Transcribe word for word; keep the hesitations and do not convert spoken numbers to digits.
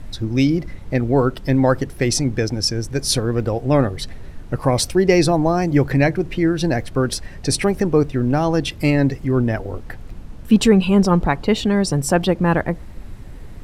who lead and work in market-facing businesses that serve adult learners. Across three days online, you'll connect with peers and experts to strengthen both your knowledge and your network. Featuring hands-on practitioners and subject matter experts